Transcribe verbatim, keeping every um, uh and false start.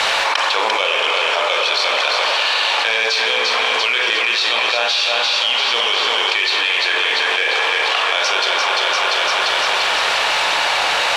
저번과 가까이 있었습니다. 네, 지금 원래 개인의 시간보다 한 이 분 정도 좀 이렇게 진행이 되고 있는데, 그래서 좀